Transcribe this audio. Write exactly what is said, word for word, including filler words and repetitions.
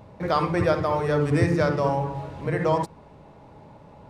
काम पे जाता हूँ या विदेश जाता हूँ, मेरे डॉग